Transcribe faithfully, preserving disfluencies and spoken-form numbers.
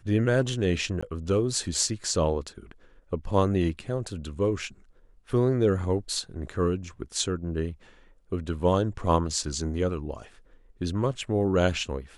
The imagination of those who seek solitude upon the account of devotion, filling their hopes and courage with certainty of divine promises in the other life, is much more rationally